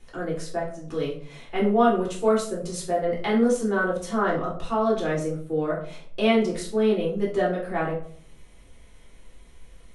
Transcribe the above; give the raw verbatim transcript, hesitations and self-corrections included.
unexpectedly, and one which forced them to spend an endless amount of time apologizing for and explaining the Democratic